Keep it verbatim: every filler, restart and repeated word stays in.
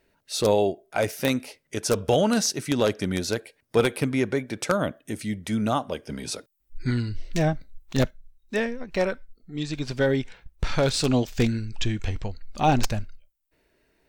So I think it's a bonus if you like the music, but it can be a big deterrent if you do not like the music. Hmm. Yeah. Yep. Yeah, I get it. Music is a very personal thing to people. I understand.